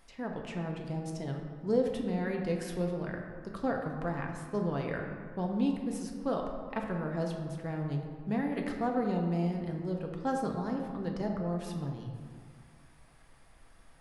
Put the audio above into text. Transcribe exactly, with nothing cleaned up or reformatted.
Terrible charge against him. Lived to marry Dick Swiveller, the clerk of brass, the lawyer, while meek Missus Quilp, after her husband's drowning, married a clever young man and lived a pleasant life on the dead dwarf's money.